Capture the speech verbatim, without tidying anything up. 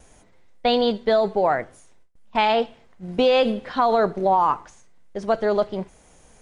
They need billboards, okay? Big color blocks is what they're looking for.